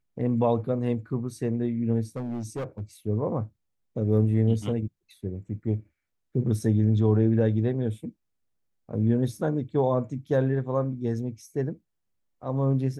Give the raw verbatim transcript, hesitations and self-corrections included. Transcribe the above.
Hem Balkan hem Kıbrıs hem de Yunanistan gezisi yapmak istiyorum ama tabii önce Hı hı. Yunanistan'a gitmek istiyorum. Çünkü Kıbrıs'a gidince oraya bir daha gidemiyorsun. Hani Yunanistan'daki o antik yerleri falan bir gezmek isterim. Ama öncesinde